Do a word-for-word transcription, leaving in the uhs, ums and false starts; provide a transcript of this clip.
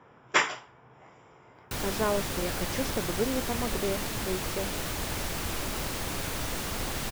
Пожалуйста, я хочу, чтобы вы мне помогли выйти.